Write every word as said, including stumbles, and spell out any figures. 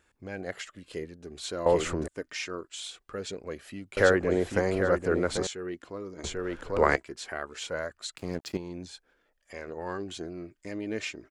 Men extricated themselves from thick shirts. Presently, few carried anything but their necessary clothing, necessary blankets, haversacks, canteens, and arms and ammunition.